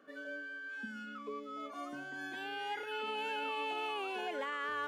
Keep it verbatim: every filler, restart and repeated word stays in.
Diri